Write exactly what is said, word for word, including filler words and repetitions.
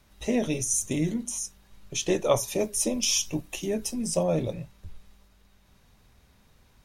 Peristils besteht aus vierzehn stuckierten Säulen.